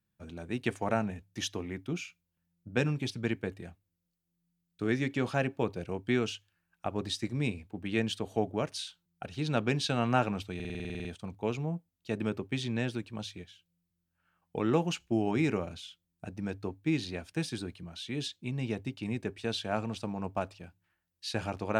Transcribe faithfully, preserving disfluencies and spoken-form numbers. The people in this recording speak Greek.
δηλαδή, και φοράνε τη στολή τους, μπαίνουν και στην περιπέτεια. Το ίδιο και ο Χάρι Πότερ, ο οποίος από τη στιγμή που πηγαίνει στο Hogwarts αρχίζει να μπαίνει σε έναν άγνωστο για αυτόν κόσμο και αντιμετωπίζει νέες δοκιμασίες. Ο λόγος που ο ήρωας αντιμετωπίζει αυτές τις δοκιμασίες είναι γιατί κινείται πια σε άγνωστα μονοπάτια, σε χαρτογράφηση